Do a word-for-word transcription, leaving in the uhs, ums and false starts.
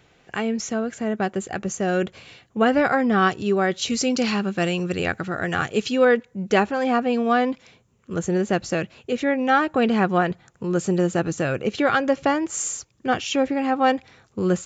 I am so excited about this episode. Whether or not you are choosing to have a wedding videographer or not, if you are definitely having one, listen to this episode. If you're not going to have one, listen to this episode. If you're on the fence, not sure if you're going to have one, listen.